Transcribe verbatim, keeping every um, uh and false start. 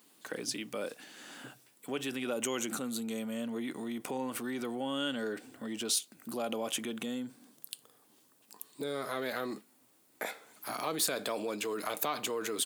crazy. But what did you think of that Georgia Clemson game, man? Were you were you pulling for either one, or were you just glad to watch a good game? No, I mean I'm obviously I don't want Georgia. I thought Georgia was